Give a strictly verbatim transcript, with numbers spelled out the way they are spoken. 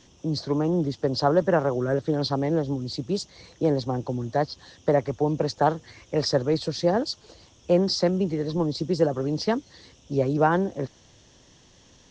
instrument indispensable per a regular el finançament en els municipis i en les mancomunitats per a que puguin prestar els serveis socials en cent vint-i-tres municipis de la província i ahí van el